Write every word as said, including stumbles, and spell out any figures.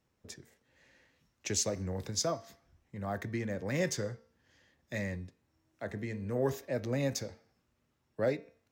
just like North and South. You know, I could be in Atlanta and I could be in North Atlanta, right?